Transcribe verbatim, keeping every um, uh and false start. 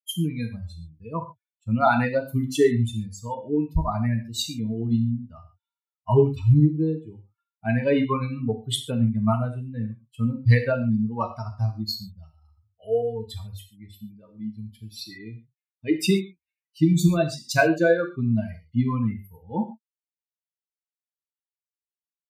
수능에 관심인데요. 저는 아내가 둘째 임신해서 온통 아내한테 신경 올인입니다. 아우 당연히 그래야죠. 아내가 이번에는 먹고 싶다는 게 많아졌네요. 저는 배달맨으로 왔다 갔다 하고 있습니다. 오 잘하시고 계십니다. 우리 이종철 씨. 화이팅! 김승환 씨 잘 자요 굿나잇 비 원 에이 포